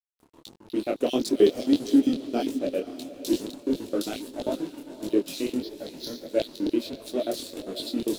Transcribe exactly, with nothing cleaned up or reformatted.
We have gone to a heavy-duty knife head, which is good for knife quality. We have changed the activation flaps of our seals